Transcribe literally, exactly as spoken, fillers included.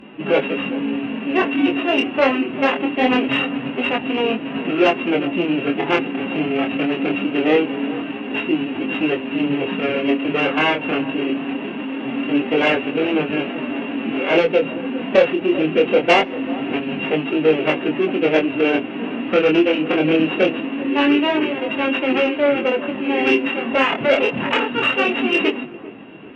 What's the point from that performance this afternoon? The last minute teams that we had the team last minute and to delay. The next team was uh, making their hard time to, to equalize the game. And uh, a lot of possibilities in better back, and something they have to do to have is uh, for the leader in kind of main mistakes. Now we know we have a chance to win, so we've got a couple more weeks of that, but it's frustrating.